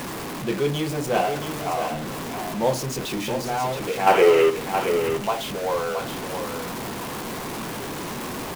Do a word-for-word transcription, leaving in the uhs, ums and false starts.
The good news is that um, most institutions now they have a have a much more much more